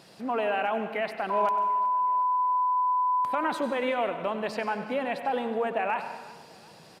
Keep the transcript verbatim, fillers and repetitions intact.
le dará un que a esta nueva. Zona superior, donde se mantiene esta lengüeta elástica.